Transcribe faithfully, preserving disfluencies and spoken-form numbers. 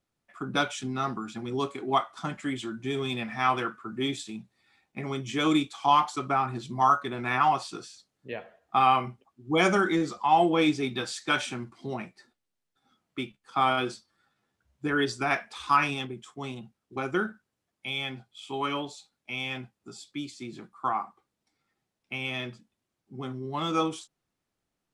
production numbers and we look at what countries are doing and how they're producing, and when Jody talks about his market analysis, yeah, um, weather is always a discussion point because there is that tie-in between weather and soils and the species of crop. And when one of those